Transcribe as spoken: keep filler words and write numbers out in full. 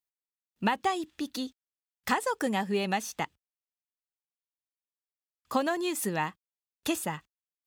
また一匹、家族が増えました。このニュースは、今朝、